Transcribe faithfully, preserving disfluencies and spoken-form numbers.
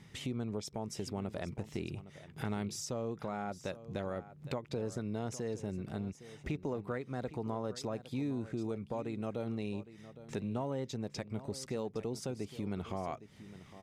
human response is one of empathy. And I'm so glad that there are doctors and nurses and, and people of great medical knowledge like you who embody not only the knowledge and the technical skill, but also the human heart.